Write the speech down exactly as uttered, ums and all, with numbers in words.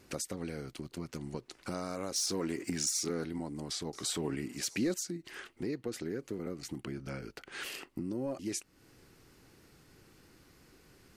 оставляют вот в этом вот рассоле из лимонного сока, соли и специй, и после этого радостно поедают. Но есть